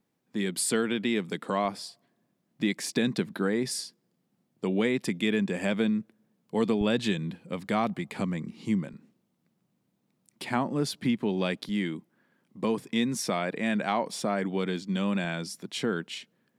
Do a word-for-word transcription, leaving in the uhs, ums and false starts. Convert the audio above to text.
the absurdity of the cross, the extent of grace, the way to get into heaven, or the legend of God becoming human. Countless people like you, both inside and outside what is known as the church,